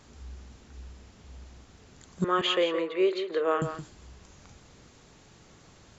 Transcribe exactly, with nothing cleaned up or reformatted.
маша и медведь два